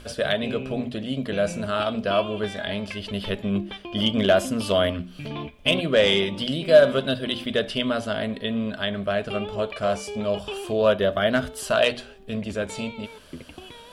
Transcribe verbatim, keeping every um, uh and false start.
dass wir einige Punkte liegen gelassen haben, da wo wir sie eigentlich nicht hätten liegen lassen sollen. Anyway, die Liga wird natürlich wieder Thema sein in einem weiteren Podcast noch vor der Weihnachtszeit in dieser zehnten